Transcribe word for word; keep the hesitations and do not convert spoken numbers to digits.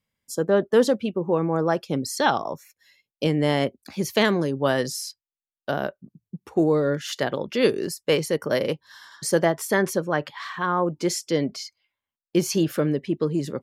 So th- those are people who are more like himself in that his family was uh, poor shtetl Jews, basically. So that sense of like, how distant is he from the people he's